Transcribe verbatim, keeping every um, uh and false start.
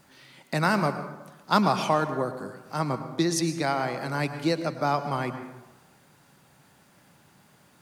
And I'm a I'm a hard worker. I'm a busy guy, and I get about my